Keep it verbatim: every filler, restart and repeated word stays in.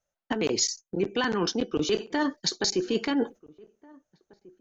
A més, ni plànols ni projecte especifiquen